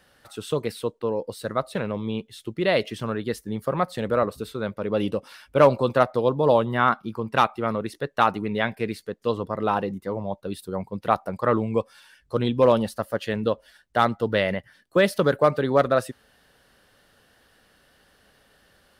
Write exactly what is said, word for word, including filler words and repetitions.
So che sotto osservazione, non mi stupirei, ci sono richieste di informazioni, però allo stesso tempo ha ribadito, però un contratto col Bologna, i contratti vanno rispettati, quindi è anche rispettoso parlare di Thiago Motta, visto che è un contratto ancora lungo con il Bologna, sta facendo tanto bene. Questo per quanto riguarda la situazione